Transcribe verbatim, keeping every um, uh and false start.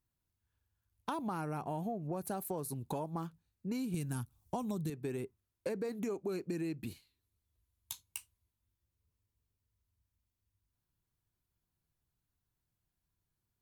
A maara ọhụm Waterfalls nke ọma n'ihi na ọ nọdebere ebe ndị okpu ekpere bi.